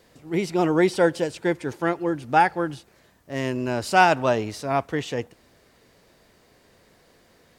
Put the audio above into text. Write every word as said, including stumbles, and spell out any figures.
He's going to research that scripture frontwards, backwards, and uh, sideways. I appreciate that.